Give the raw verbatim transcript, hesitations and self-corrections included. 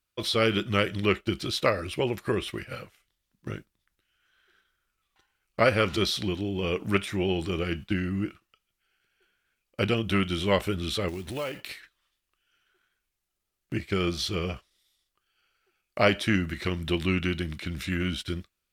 outside at night and looked at the stars? Well, of course we have, right? I have this little uh, ritual that I do. I don't do it as often as I would like because uh, I too become deluded and confused and